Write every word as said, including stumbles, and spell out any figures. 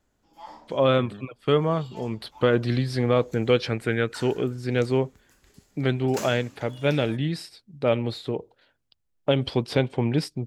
ähm, Mhm. von der Firma. Und bei die Leasingraten in Deutschland sind ja so, sind ja so, wenn du einen Verbrenner liest, dann musst du ein Prozent vom Listenpreis